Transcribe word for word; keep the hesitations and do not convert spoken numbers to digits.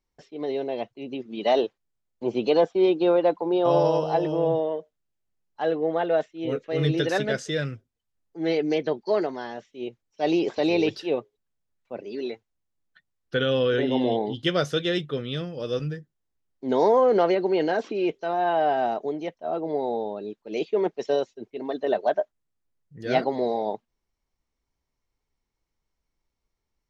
así me dio una gastritis viral. Ni siquiera así de que hubiera comido oh. algo, algo malo así. Una fue intoxicación. Me, me tocó nomás así. Salí, salí elegido. Fue horrible. Pero, ¿y, como... ¿y qué pasó? ¿Qué habéis comido? ¿O dónde? No, no había comido nada. Sí, estaba, un día estaba como en el colegio, me empecé a sentir mal de la guata. Ya, ya como...